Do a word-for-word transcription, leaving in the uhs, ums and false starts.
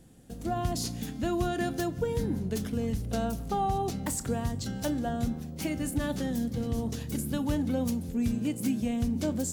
Brush the wood of the wind, the cliff, a fall, a scratch, a lump. It is nothing at all. It's the wind blowing free. It's the end of a